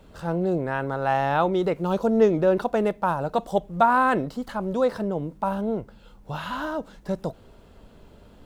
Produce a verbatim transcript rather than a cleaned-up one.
ครั้งหนึ่งนานมาแล้วมีเด็กน้อยคนหนึ่งเดินเข้าไปในป่าแล้วก็พบบ้านที่ทำด้วยขนมปังว้าวเธอตก